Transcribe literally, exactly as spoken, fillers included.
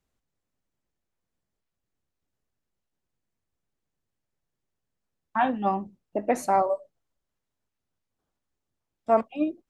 Ay, no, qué pesado. También.